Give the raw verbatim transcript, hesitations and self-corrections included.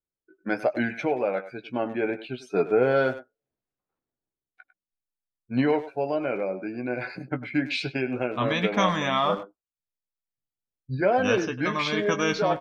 mesela ülke olarak seçmem gerekirse de New York falan herhalde. Yine büyük şehirlerden Amerika devam mı ya? edeceğim. Yani Gerçekten büyük Amerika'da şehirleri yaşamak